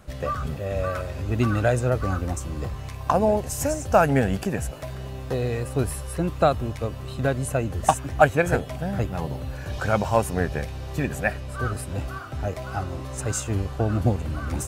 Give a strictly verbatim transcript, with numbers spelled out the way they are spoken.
で、えー、より狙いづらくなりますので。あのセンターに見えるの池ですか？えー、そうです。センターというか左サイドです、ね。あ、あれ左サイドですね。はい、なるほど。クラブハウスも入れて綺麗ですね。そうですね。はい、あの最終ホームホールになります。